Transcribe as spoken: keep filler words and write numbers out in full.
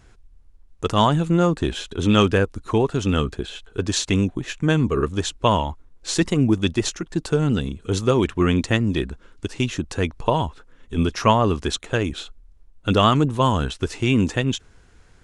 But I have noticed, as no doubt the court has noticed, a distinguished member of this bar sitting with the district attorney as though it were intended that he should take part in the trial of this case, and I am advised that he intends